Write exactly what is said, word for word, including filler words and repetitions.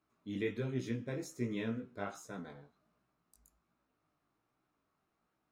Il est d'origine palestinienne par sa mère.